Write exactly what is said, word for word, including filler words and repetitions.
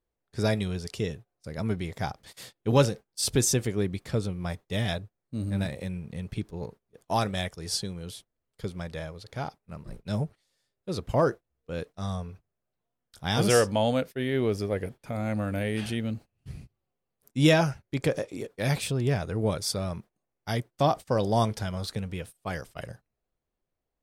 because I knew as a kid, it's like, I'm going to be a cop. It wasn't specifically because of my dad, mm-hmm. and I and, and people automatically assume it was because my dad was a cop. And I'm like, no, it was a part. But um, I was honestly, there a moment for you? Was it like a time or an age even? Yeah, because actually, yeah, there was. Um, I thought for a long time I was going to be a firefighter.